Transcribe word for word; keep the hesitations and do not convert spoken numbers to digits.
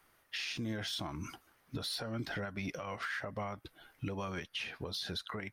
Schneerson, the seventh Rebbe of Chabad Lubavitch, was his great